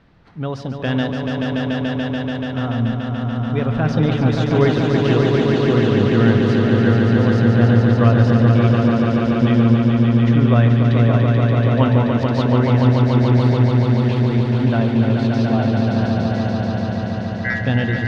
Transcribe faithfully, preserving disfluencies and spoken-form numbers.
Millicent Bennett. Um, we have a fascination with stories of fragility, stories of endurance. Millicent Bennett has brought us into new, true life, one story, undiagnosed. Bennett is